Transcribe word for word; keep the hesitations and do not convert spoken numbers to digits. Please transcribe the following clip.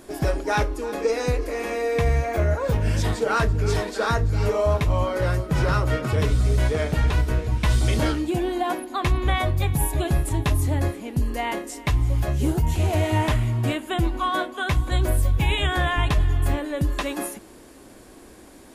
Them got to bear. Trot me, trot me over and jam me, take it there. When you love a man, it's good to tell him that you care. Give him all the things he likes. Tell him things